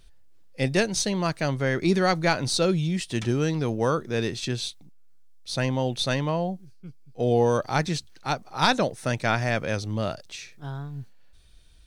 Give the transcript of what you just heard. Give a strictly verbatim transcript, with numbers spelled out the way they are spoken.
It doesn't seem like I'm very, either I've gotten so used to doing the work that it's just same old, same old, or I just, I, I don't think I have as much. Um.